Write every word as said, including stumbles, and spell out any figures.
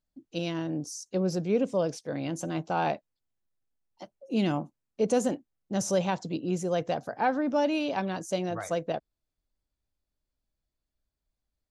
and it was a beautiful experience. And I thought, you know, it doesn't necessarily have to be easy like that for everybody. I'm not saying that's right. like that.